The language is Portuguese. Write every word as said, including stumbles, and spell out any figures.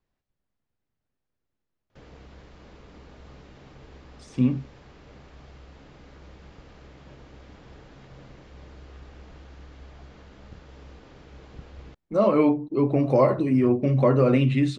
Sim. Não, eu, eu concordo, e eu concordo além disso.